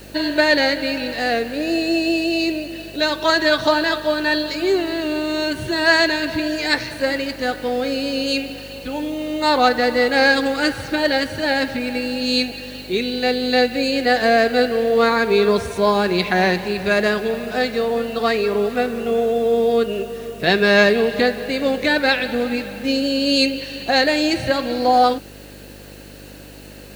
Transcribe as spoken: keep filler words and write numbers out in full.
البلد الأمين لقد خلقنا الإنسان في أحسن تقويم ثم رددناه أسفل سافلين إلا الذين آمنوا وعملوا الصالحات فلهم أجر غير ممنون فما يكذبك بعد بالدين أليس الله